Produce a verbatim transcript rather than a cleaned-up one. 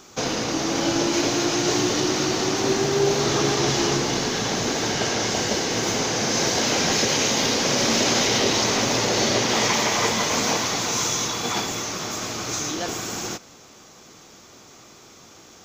sembilan